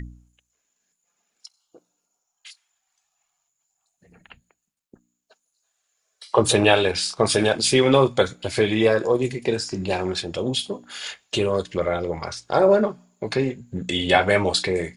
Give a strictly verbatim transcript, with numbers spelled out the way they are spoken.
Con señales, con señales. Sí, uno pre- preferiría, el, oye, ¿qué crees que ya no me siento a gusto? Quiero explorar algo más. Ah, bueno, ok. Y ya vemos qué,